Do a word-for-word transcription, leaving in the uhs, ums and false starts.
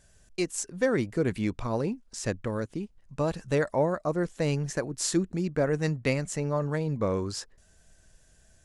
"It's very good of you, Polly," said Dorothy, "but there are other things that would suit me better than dancing on rainbows."